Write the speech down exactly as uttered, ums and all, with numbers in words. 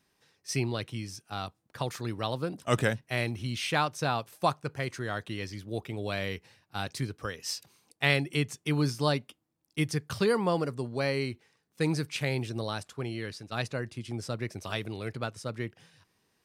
seem like he's uh, culturally relevant. Okay. And he shouts out, "Fuck the patriarchy," as he's walking away uh, to the press. And it's it was like, it's a clear moment of the way things have changed in the last twenty years since I started teaching the subject, since I even learned about the subject.